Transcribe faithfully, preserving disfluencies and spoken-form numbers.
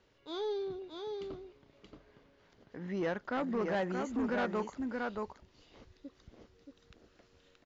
Верка, Благовесть, на городок, на городок.